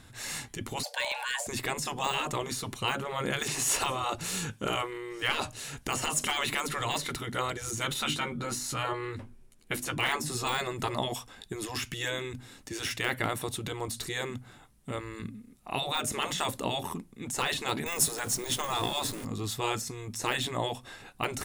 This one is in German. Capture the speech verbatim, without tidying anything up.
Die Brustbeine ist nicht ganz so behaart, auch nicht so breit, wenn man ehrlich ist, aber ähm, ja, das hat es, glaube ich, ganz gut ausgedrückt, aber dieses Selbstverständnis, ähm, F C Bayern zu sein und dann auch in so Spielen diese Stärke einfach zu demonstrieren, ähm, auch als Mannschaft auch ein Zeichen nach innen zu setzen, nicht nur nach außen. Also es war jetzt ein Zeichen auch an